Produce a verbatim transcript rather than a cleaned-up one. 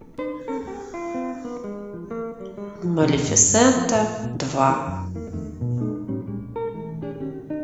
Малефисента два.